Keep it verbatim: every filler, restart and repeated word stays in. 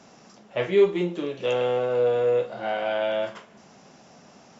have you been to the uh